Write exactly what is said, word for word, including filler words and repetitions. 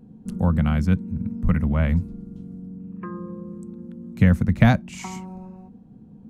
organize it, and put it away. Care for the catch.